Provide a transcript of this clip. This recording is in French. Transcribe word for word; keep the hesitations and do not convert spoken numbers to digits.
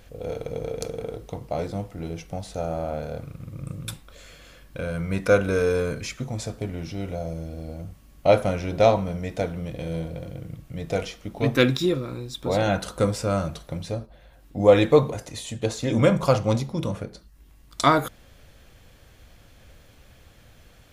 Euh, comme par exemple, je pense à euh, euh, Metal. Euh, je sais plus comment ça s'appelle le jeu là. euh, Ouais, enfin, un jeu d'armes, Metal, euh, Metal, je sais plus quoi. Metal Gear, euh, c'est pas Ouais, ça. un truc comme ça, un truc comme ça. Ou à l'époque, bah, c'était super stylé. Ou même Crash Bandicoot en fait. Ah,